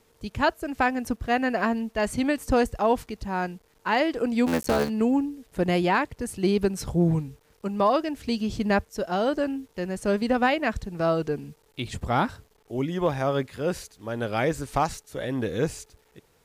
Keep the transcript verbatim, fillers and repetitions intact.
Die Kerzen fangen zu brennen an, das Himmelstor ist aufgetan. Alt und Junge sollen nun von der Jagd des Lebens ruhen. Und morgen fliege ich hinab zu Erden, denn es soll wieder Weihnachten werden. Ich sprach: O lieber Herr Christ, meine Reise fast zu Ende ist.